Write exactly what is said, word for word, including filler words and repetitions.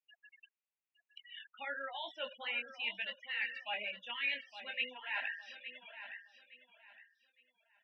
Carter also claims he had been attacked by a giant swimming rabbit.